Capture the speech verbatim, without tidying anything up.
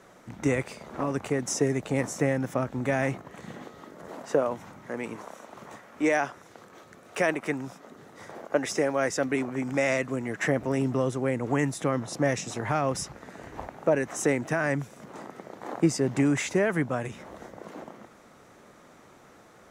Dick. All the kids say they can't stand the fucking guy. So, I mean, yeah, kind of can understand why somebody would be mad when your trampoline blows away in a windstorm and smashes their house. But at the same time, he's a douche to everybody.